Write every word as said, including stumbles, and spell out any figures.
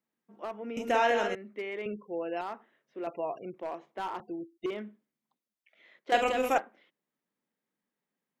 a vomitare lamentele in coda sulla po- in posta a tutti. Cioè, proprio fa-